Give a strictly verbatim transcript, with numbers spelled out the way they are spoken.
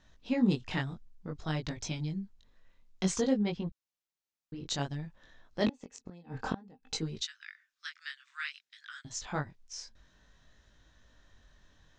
"Hear me, Count," replied D'Artagnan. "Instead of making each other, let us explain our conduct to each other, like men of right and honest hearts."